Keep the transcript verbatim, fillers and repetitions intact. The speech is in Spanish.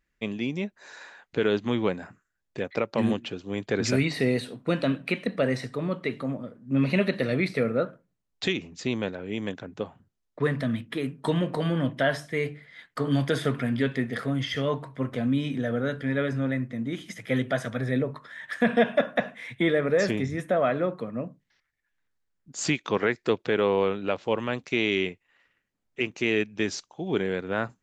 en línea, pero es muy buena. Te atrapa Yo, mucho, es muy yo interesante. hice eso. Cuéntame, ¿qué te parece? ¿Cómo te, cómo, me imagino que te la viste, ¿verdad? Sí, sí, me la vi, me encantó. Cuéntame, ¿qué, cómo, cómo notaste? ¿Cómo no te sorprendió? ¿Te dejó en shock? Porque a mí, la verdad, primera vez no la entendí. Dijiste, ¿qué le pasa? Parece loco. Y la verdad es que sí Sí, estaba loco, ¿no? sí, correcto, pero la forma en que, en que descubre, ¿verdad?